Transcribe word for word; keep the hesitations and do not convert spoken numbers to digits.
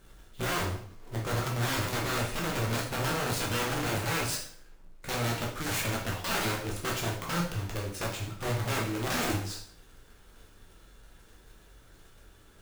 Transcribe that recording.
Such an unholy license.